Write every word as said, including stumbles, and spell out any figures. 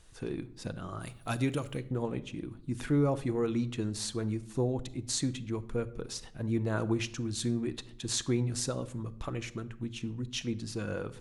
Fu, said I, I do not acknowledge you. You threw off your allegiance when you thought it suited your purpose, and you now wish to resume it to screen yourself from a punishment which you richly deserve.